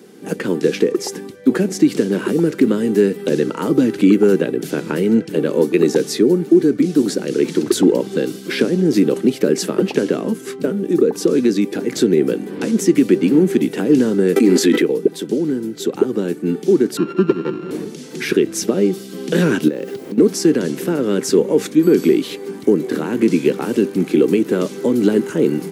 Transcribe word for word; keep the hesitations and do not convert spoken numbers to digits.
Account erstellst. Du kannst dich deiner Heimatgemeinde, deinem Arbeitgeber, deinem Verein, einer Organisation oder Bildungseinrichtung zuordnen. Scheinen sie noch nicht als Veranstalter auf? Dann überzeuge sie teilzunehmen. Einzige Bedingung für die Teilnahme: in Südtirol zu wohnen, zu arbeiten oder zu studieren. Schritt zwei. Radle. Nutze dein Fahrrad so oft wie möglich und trage die geradelten Kilometer online ein.